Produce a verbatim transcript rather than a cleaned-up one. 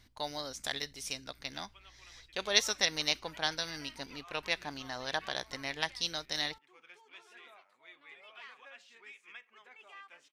cómodo estarles diciendo que no. Yo por eso terminé comprándome mi, mi propia caminadora para tenerla aquí, no tener